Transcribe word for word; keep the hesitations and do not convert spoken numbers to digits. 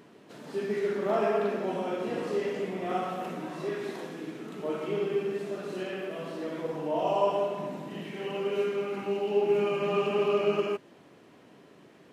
Святых и праведных, Бога Отец, и меня, и всех святых, помилуй и спаси нас, яко благ и человек.